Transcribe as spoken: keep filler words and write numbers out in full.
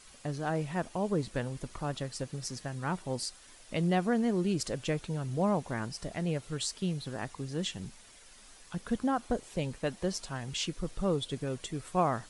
as I had always been with the projects of Missus Van Raffles, and never in the least objecting on moral grounds to any of her schemes of acquisition. I could not but think that this time she proposed to go too far.